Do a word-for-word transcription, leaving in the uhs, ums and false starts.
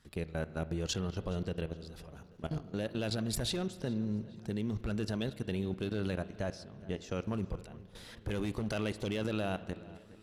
que la, la biosfera no se pot entendre des de fora. Bueno, mm. Les administracions ten, tenim uns plantejaments que tenim que complir les legalitats, no? I això és molt important. Però vull contar la història de la, de la